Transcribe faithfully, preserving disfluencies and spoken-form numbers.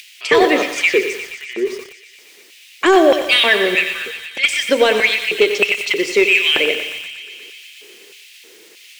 television series. Oh, now I remember. This is the one where you can get tickets to the studio audience.